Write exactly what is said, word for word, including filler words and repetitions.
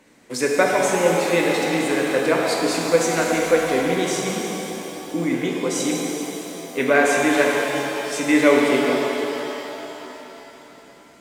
Vous n'êtes pas forcément habitué d'acheter des adaptateurs, parce que si vous passez d'un téléphone qui a une mini-SIM ou une micro-SIM, et bah c'est déjà, c'est déjà ok quoi.